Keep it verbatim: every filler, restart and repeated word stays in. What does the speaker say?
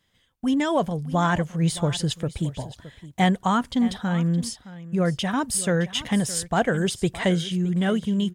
We know of a lot of resources for people, and oftentimes your job search kind of sputters because you know you need